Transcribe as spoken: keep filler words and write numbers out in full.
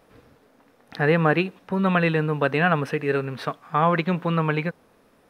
அதே மாதிரி பூந்தமல்லியிலேருந்தும் பார்த்திங்கன்னா நம்ம சைடு இருபது நிமிஷம், ஆவடிக்கும் பூந்தமல்லிக்கும்